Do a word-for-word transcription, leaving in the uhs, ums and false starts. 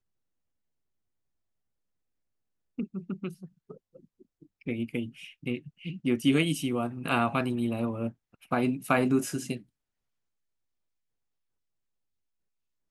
可以可以，你有机会一起玩啊！欢迎你来我的发发一路次线。